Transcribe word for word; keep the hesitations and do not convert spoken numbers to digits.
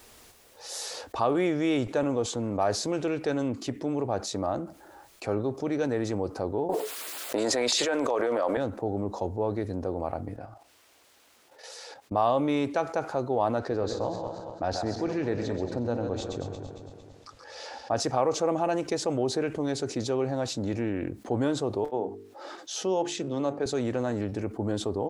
바위 위에 있다는 것은 말씀을 들을 때는 기쁨으로 받지만 결국 뿌리가 내리지 못하고 인생의 시련과 어려움이 오면 복음을 거부하게 된다고 말합니다. 마음이 딱딱하고 완악해져서 말씀이 뿌리를 내리지 못한다는 것이죠. 마치 바로처럼 하나님께서 모세를 통해서 기적을 행하신 일을 보면서도 수없이 눈앞에서 일어난 일들을 보면서도